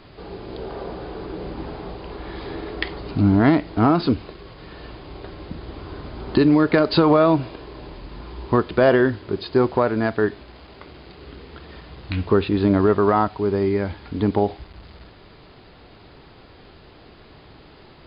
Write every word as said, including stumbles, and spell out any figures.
Alright, awesome. Didn't work out so well. Worked better, but still quite an effort. And of course using a river rock with a uh, dimple.